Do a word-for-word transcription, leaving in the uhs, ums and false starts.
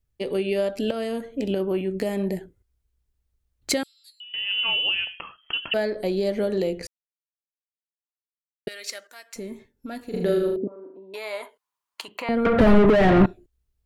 oyot loyo i lobo Uganda. Cam man aye Rolex obedo capati ma kidoyo kuom iye kiketo tong gweno.